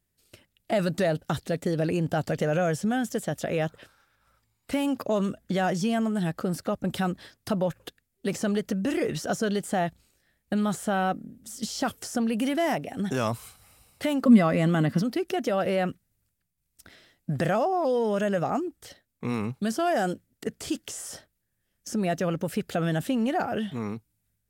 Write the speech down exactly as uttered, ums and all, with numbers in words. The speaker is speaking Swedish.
eventuellt attraktiva eller inte attraktiva rörelsemönster et cetera är att tänk om jag genom den här kunskapen kan ta bort liksom lite brus, alltså lite så här, en massa tjafs som ligger i vägen. Ja. Tänk om jag är en människa som tycker att jag är bra och relevant. Mm. Men så har jag en ett tics som är att jag håller på att fippla med mina fingrar. Mm.